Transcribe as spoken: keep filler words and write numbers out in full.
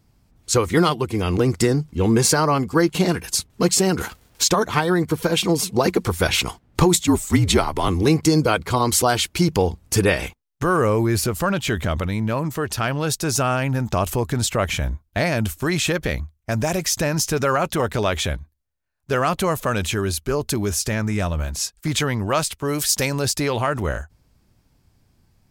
So if you're not looking on LinkedIn, you'll miss out on great candidates like Sandra. Start hiring professionals like a professional. Post your free job on linkedin dot com slash people today. Burrow is a furniture company known for timeless design and thoughtful construction and free shipping, and that extends to their outdoor collection. Their outdoor furniture is built to withstand the elements, featuring rust-proof stainless steel hardware.